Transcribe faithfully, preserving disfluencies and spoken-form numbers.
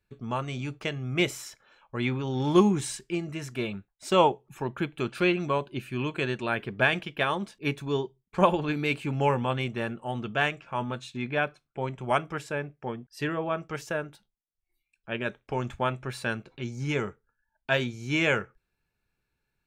money you can miss or you will lose in this game. So for Crypto Trading Bot, if you look at it like a bank account, it will probably make you more money than on the bank. How much do you get? zero point one percent, zero point zero one percent. I get zero point one percent a year. A year.